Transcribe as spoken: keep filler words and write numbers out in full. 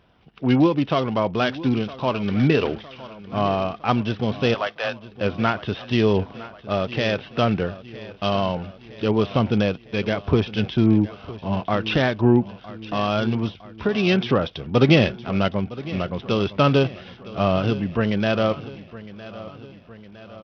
we will be talking about black students caught in the middle. Uh, I'm just going to say it like that as not to steal uh, Cad's thunder. Um, there was something that, that got pushed into uh, our chat group, uh, and it was pretty interesting. But again, I'm not going I'm not going to steal his thunder. Uh, he'll be bringing that up